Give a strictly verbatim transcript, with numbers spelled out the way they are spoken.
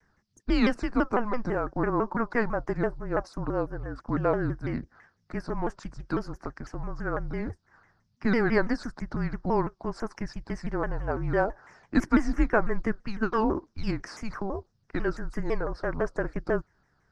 Sí, estoy totalmente de acuerdo. Creo que hay materias muy absurdas en la escuela desde que somos chiquitos hasta que somos grandes, que deberían de sustituir por cosas que sí te sirvan en la vida. Específicamente pido y exijo que nos enseñen a usar las tarjetas